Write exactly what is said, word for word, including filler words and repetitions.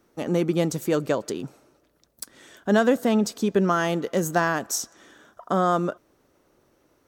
and they begin to feel guilty. Another thing to keep in mind is that um,